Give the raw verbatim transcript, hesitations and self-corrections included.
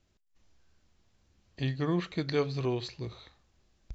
игрушки для взрослых